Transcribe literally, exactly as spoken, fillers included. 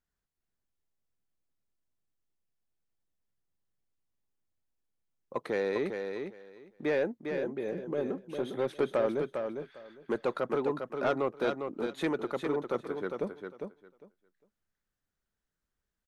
Ok, bien, bien, bien. Bueno, eso es respetable. Me toca preguntar. Ah, no, te... sí, me toca preguntarte, ¿cierto?